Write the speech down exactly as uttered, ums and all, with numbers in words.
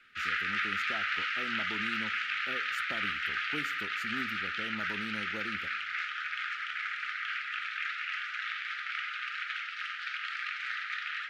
Si è tenuto in scacco Emma Bonino, è sparito. Questo significa che Emma Bonino è guarita.